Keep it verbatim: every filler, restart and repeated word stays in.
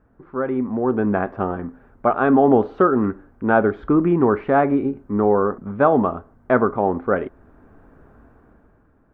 Freddy more than that time, but I'm almost certain neither Scooby nor Shaggy nor Velma ever call him Freddy.